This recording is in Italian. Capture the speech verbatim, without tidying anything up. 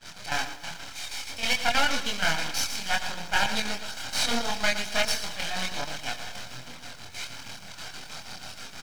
E le parole di Marx che la accompagnano sono un manifesto per la memoria.